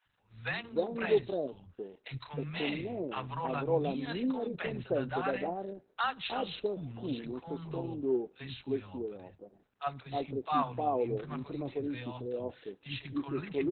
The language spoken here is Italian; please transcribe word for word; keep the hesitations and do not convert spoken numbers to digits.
vengo presto e con me avrò la mia ricompensa da dare a ciascuno secondo le sue opere. Altresì Paolo in prima Corinzi tre otto dice: colui che